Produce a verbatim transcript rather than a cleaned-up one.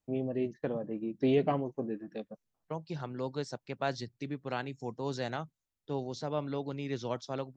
Meme arrange करवा देगी, तो ये काम उसको दे देते हैं अपन। क्योंकि हम लोग सबके पास जितनी भी पुरानी फोटोज है ना, तो वो सब हम लोग उन्हीं रिजॉर्ट्स वालों को